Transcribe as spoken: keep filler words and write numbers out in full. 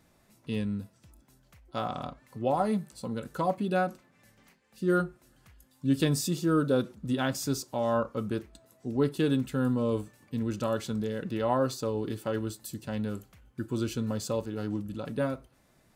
in uh, Y. So I'm going to copy that here. You can see here that the axes are a bit wicked in terms of in which direction they they are. So if I was to kind of reposition myself, I would be like that.